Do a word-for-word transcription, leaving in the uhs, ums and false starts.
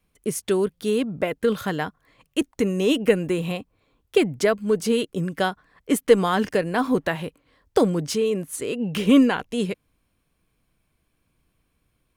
Store کے بیت الخلاء اتنے گندے ہیں کہ جب مجھے ان کا استعمال کرنا ہوتا ہے تو مجھے ان سے گھن آتی ہے۔